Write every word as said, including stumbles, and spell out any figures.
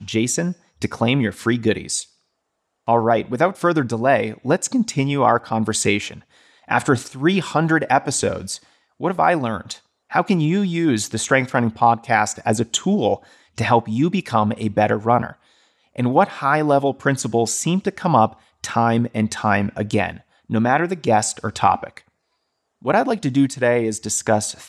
Jason to claim your free goodies. All right, without further delay, let's continue our conversation. After three hundred episodes, what have I learned? How can you use the Strength Running Podcast as a tool to help you become a better runner? And what high-level principles seem to come up time and time again, no matter the guest or topic? What I'd like to do today is discuss